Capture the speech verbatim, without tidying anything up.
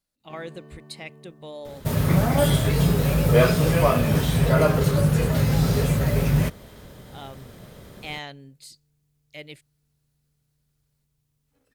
are the protectable. Um, and and if